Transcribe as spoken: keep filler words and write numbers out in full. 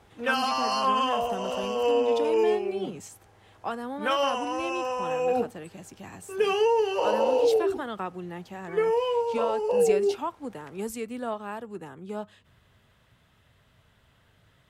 نه رفتم بخوام اینجا جای من نیست. آدما منو قبول نمیکنن به خاطر کسی که هستم. آدما هیچ وقت منو قبول نکردن. یا زیادی چاق بودم، یا زیادی لاغر بودم، یا